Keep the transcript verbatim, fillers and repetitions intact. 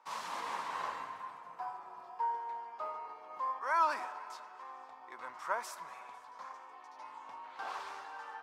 Brilliant! You've impressed me.